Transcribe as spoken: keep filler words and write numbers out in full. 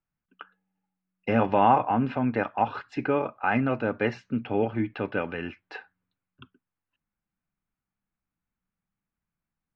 Er war Anfang der Achtziger einer der besten Torhüter der Welt.